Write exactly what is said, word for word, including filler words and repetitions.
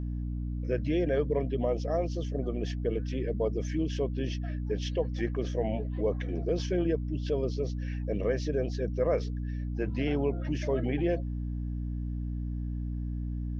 The D A in Heilbron demands answers from the municipality about the fuel shortage that stopped vehicles from working. This failure puts services and residents at risk. The D A will push for immediate